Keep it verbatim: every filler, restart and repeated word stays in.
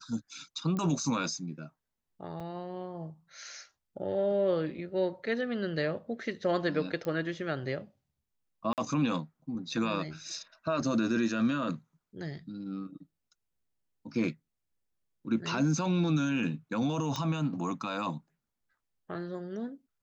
천도복숭아였습니다. 아, 어, 이거 꽤 재밌는데요? 혹시 저한테 몇 네. 개 더 내주시면 안 돼요? 아, 그럼요. 그럼 제가 네, 하나 더 내드리자면, 네, 음, 오케이. 우리 네. 반성문을 영어로 하면 뭘까요? 반성문?